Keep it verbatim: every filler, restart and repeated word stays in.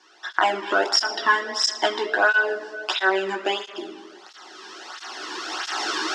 I employed sometimes, and a girl carrying a baby.